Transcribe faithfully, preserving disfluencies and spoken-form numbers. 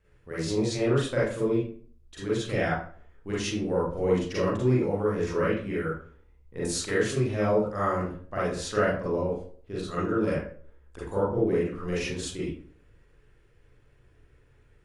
raising his hand respectfully to his cap, which he wore poised jauntily over his right ear, and scarcely held on by the strap below his under lip, the corporal waited permission to speak.